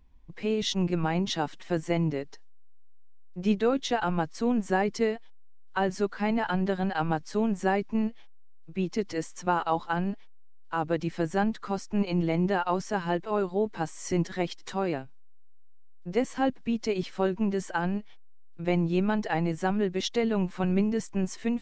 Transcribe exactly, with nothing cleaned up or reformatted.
Europäischen Gemeinschaft versendet. Die deutsche Amazon-Seite, also keine anderen Amazon-Seiten, bietet es zwar auch an, aber die Versandkosten in Länder außerhalb Europas sind recht teuer. Deshalb biete ich Folgendes an: Wenn jemand eine Sammelbestellung von mindestens